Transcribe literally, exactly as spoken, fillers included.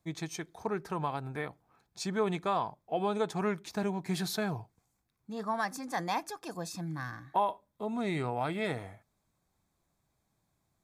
재취해 코를 틀어 막았는데요. 집에 오니까 어머니가 저를 기다리고 계셨어요. 네 고마 진짜 내쫓기고 싶나? 어, 어머니요, 와예.